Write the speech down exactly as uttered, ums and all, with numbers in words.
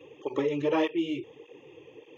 ผมไปเองก็ได้พี่